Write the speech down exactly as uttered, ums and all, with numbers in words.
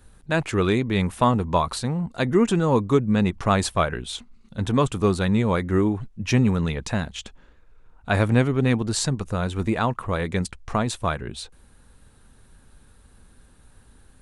Naturally, being fond of boxing, I grew to know a good many prize fighters, and to most of those I knew I grew genuinely attached. I have never been able to sympathize with the outcry against prize fighters.